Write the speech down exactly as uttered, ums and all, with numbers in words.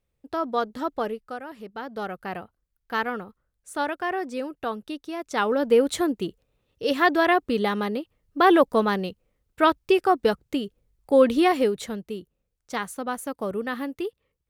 ତ ବଦ୍ଧପରିକର ହେବା ଦରକାର, କାରଣ ସରକାର ଯେଉଁ ଟଙ୍କିକିଆ ଚାଉଳ ଦେଉଛନ୍ତି, ଏହାଦ୍ୱାରା ପିଲାମାନେ ବା ଲୋକମାନେ ପ୍ରତ୍ୟେକ ବ୍ୟକ୍ତି କୋଢ଼ିଆ ହେଉଛନ୍ତି, ଚାଷବାସ କରୁନାହାନ୍ତି,